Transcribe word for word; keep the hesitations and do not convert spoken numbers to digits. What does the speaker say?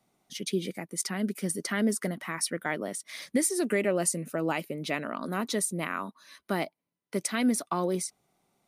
strategic at this time because the time is going to pass regardless. This is a greater lesson for life in general, not just now, but the time is always